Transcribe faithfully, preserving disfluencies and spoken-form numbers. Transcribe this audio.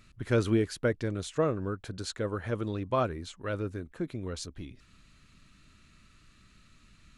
because we expect an astronomer to discover heavenly bodies rather than cooking recipes.